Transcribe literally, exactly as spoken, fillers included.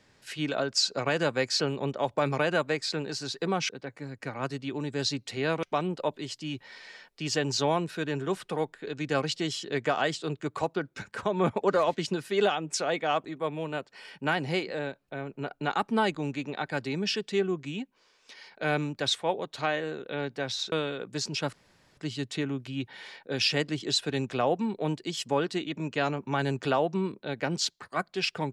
viel als Räder wechseln. Und auch beim Räderwechseln ist es immer gerade die Universitäre spannend, ob ich die, die Sensoren für den Luftdruck wieder richtig geeicht und gekoppelt bekomme oder ob ich eine Fehleranzeige habe über Monat. Nein, hey, äh, eine Abneigung gegen akademische Theologie, ähm, das Vorurteil, äh, dass äh, wissenschaftliche Theologie äh, schädlich ist für den Glauben. Und ich wollte eben gerne meinen Glauben äh, ganz praktisch, konkret